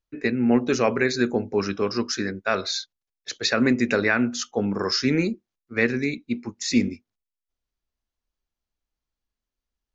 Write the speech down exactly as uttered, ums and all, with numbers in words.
moltes obres de compositors occidentals, especialment italians com Rossini, Verdi i Puccini.